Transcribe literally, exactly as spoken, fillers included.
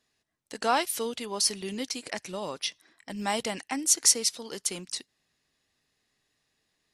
The guy thought he was a lunatic at large, and made an unsuccessful attempt to